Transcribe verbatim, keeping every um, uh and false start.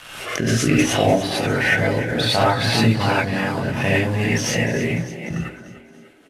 This leads homes to a trail of aristocracy, blackmail, and family insanity.